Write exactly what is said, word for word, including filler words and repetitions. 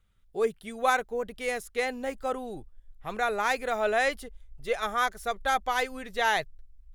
ओहि QR कोडकेँ scan नहि करू। हमरा लागि रहल अछि जे अहाँक सबटा पाइ उड़ि जायत।